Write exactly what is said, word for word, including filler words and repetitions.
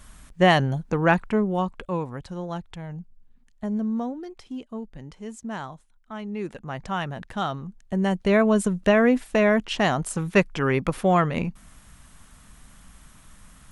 Then the rector walked over to the lectern, and the moment he opened his mouth, I knew that my time had come, and that there was a very fair chance of victory before me.